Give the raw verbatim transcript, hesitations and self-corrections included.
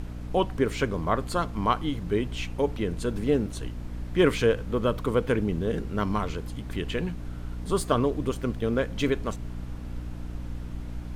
Od pierwszego marca ma ich być o pięćset więcej. Pierwsze dodatkowe terminy na marzec i kwiecień zostaną udostępnione dziewiętnastego